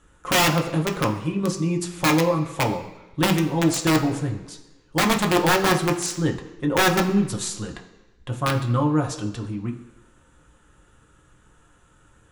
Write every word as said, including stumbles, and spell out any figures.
Cry hath ever come, he must needs follow and follow, leaving all stable things, only to be always with Slid, in all the moods of Slid, to find no rest until he re-